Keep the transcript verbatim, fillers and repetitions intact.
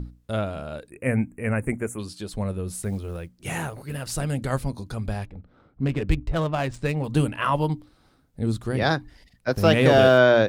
Uh, and and I think this was just one of those things where, like, yeah, we're gonna have Simon and Garfunkel come back and make it a big televised thing. We'll do an album. It was great. Yeah, that's they like uh,